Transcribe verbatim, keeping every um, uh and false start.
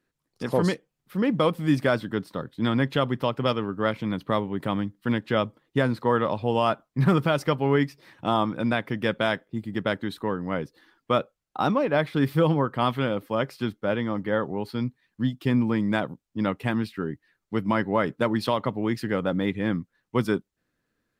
Yeah, for me, for me, both of these guys are good starts. You know, Nick Chubb, we talked about the regression that's probably coming for Nick Chubb. He hasn't scored a whole lot, you know, the past couple of weeks, um, and that could get back. He could get back to his scoring ways. But I might actually feel more confident at flex just betting on Garrett Wilson rekindling that, you know, chemistry with Mike White that we saw a couple of weeks ago that made him, was it